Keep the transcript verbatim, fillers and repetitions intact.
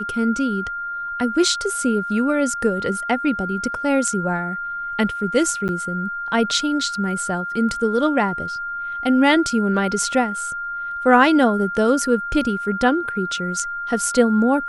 Candide, I wish to see if you were as good as everybody declares you are, and for this reason I changed myself into the little rabbit, and ran to you in my distress, for I know that those who have pity for dumb creatures have still more